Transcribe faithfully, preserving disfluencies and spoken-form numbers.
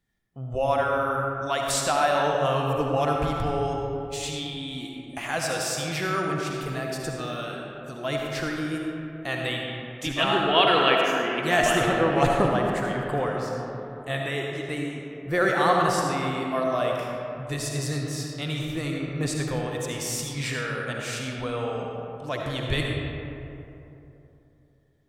water lifestyle of the water people. She has a seizure when she connects to the, the life tree, and they the underwater not, life tree. Yes, the underwater life tree, of course. And they they very ominously are like, this isn't anything mystical. It's a seizure, and she will like be a big